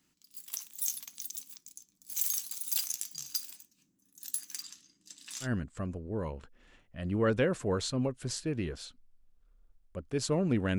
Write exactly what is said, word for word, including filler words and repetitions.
From the world, and you are therefore somewhat fastidious. But this only renders